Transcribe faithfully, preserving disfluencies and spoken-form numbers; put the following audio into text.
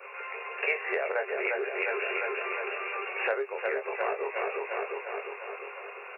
¿Qué se habla de Dios? ¿Sabe con qué ha tomado?